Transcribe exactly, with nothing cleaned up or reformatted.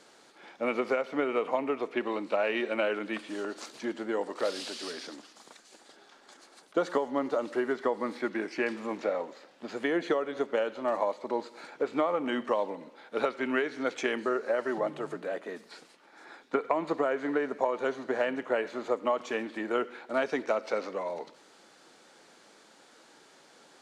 And it is estimated that hundreds of people die in Ireland each year due to the overcrowding situation. This government and previous governments should be ashamed of themselves. The severe shortage of beds in our hospitals is not a new problem. It has been raised in this chamber every winter for decades. The, unsurprisingly, the politicians behind the crisis have not changed either, and I think that says it all.